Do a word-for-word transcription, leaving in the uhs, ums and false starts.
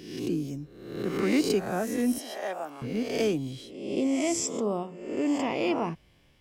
Wien. De politiker sind sich aber noch nicht einig. Investor Günther Eber.